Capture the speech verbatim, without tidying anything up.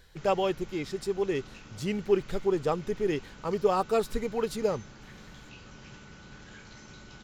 ডেটাবয় থেকে এসেছে বলে জিন পরীক্ষা করে জানতে পেরে আমি তো আকাশ থেকে পড়েছিলাম।